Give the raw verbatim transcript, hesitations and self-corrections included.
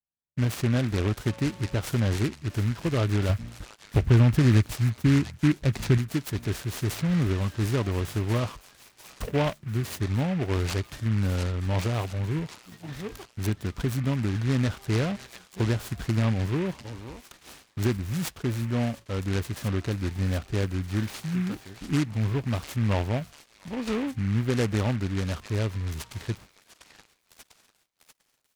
nationale des retraités et personnes âgées est au micro de Radiola. Pour présenter les activités et actualités de cette association, nous avons le plaisir de recevoir trois de ses membres. Jacqueline Mangeard, bonjour. Bonjour. Vous êtes présidente de l'U N R P A. Robert Cyprien, bonjour. Bonjour. Vous êtes vice-président de la section locale de l'U N R P A de Dieulefit. Et bonjour Martine Morvan. Bonjour. Nouvelle adhérente de l'U N R P A, vous nous expliquerez